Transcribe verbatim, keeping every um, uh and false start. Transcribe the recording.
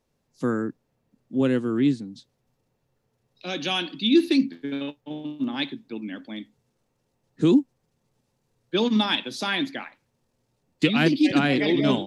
for whatever reasons. Uh, John, do you think Bill Nye could build an airplane? Who? Bill Nye, the science guy. Do you I, think I, I no,